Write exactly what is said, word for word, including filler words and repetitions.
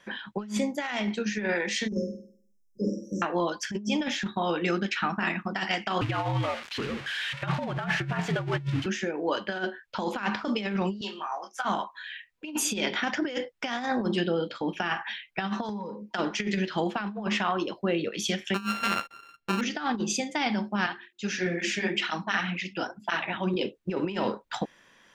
我现在就是是啊，我曾经的时候留的长发，然后大概到腰了左右。然后我当时发现的问题就是我的头发特别容易毛躁，并且它特别干，我觉得我的头发，然后导致就是头发末梢也会有一些飞沫。我不知道你现在的话就是是长发还是短发，然后也有没有同